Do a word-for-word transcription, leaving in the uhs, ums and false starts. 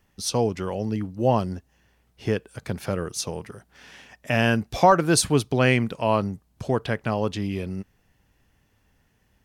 soldier. Only one hit a Confederate soldier. And part of this was blamed on poor technology and